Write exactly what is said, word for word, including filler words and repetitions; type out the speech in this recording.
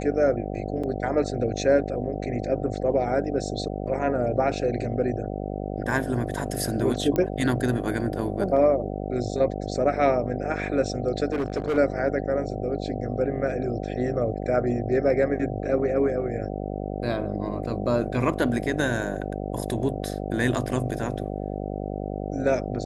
كده بيكون بيتعمل سندوتشات او ممكن يتقدم في طبق عادي، بس بصراحه انا بعشق الجمبري ده. انت عارف لما بيتحط في سندوتش والكبد وطحينه وكده بيبقى جامد قوي بجد. اه بالظبط، بصراحه من احلى السندوتشات اللي بتاكلها في حياتك فعلا سندوتش الجمبري المقلي وطحينه وبتاع، بي- بيبقى جامد قوي قوي قوي يعني. فعلا اه. طب جربت قبل كده اخطبوط اللي هي الاطراف بتاعته؟ لا